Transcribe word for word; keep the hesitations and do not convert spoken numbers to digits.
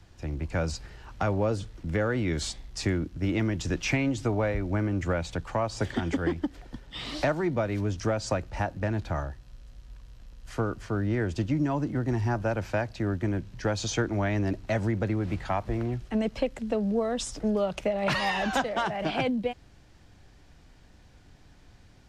thing, because I was very used to the image that changed the way women dressed across the country. Everybody was dressed like Pat Benatar for, for years. Did you know that you were going to have that effect? You were going to dress a certain way and then everybody would be copying you? And they picked the worst look that I had, too, that headband.